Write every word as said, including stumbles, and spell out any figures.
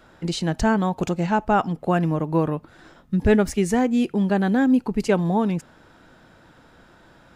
ishirini na tano kutoka hapa mkoani Morogoro. Mpendwa msikilizaji, ungana nami kupitia morning